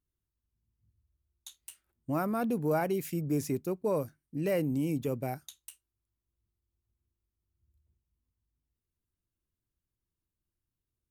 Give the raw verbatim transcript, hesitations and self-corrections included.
muhammadu buhari fi gbèsè tó pọ̀ lẹ̀ ní ìjọba.